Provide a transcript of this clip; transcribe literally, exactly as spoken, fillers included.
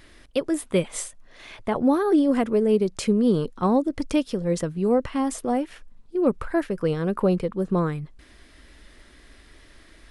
It was this, that while you had related to me all the particulars of your past life, you were perfectly unacquainted with mine.